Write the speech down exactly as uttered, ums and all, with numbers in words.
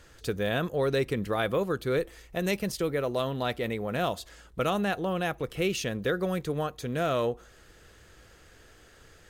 to them, or they can drive over to it and they can still get a loan like anyone else. But on that loan application, they're going to want to know